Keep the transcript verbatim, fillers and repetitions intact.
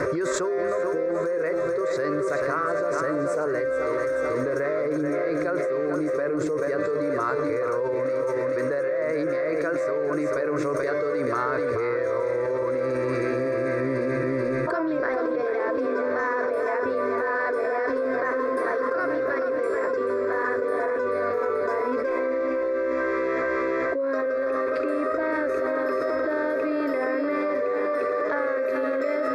Io sono poveretto, senza casa, senza letto, venderei i miei calzoni per un sol piatto di maccheroni, venderei i miei calzoni per un sol piatto di maccheroni. Con mi bagni vera bimba, vera bimba, vera bimba, con mi bagni vera bimba, vera bimba, guarda chi passa da Villa Nera.